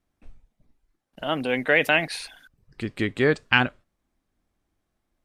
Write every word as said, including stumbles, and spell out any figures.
I'm doing great, thanks. Good, good, good. And